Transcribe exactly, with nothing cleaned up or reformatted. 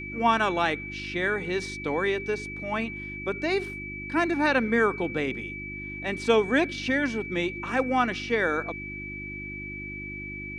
want to like share his story at this point, but they've kind of had a miracle baby. And so Rick shares with me, I want to share.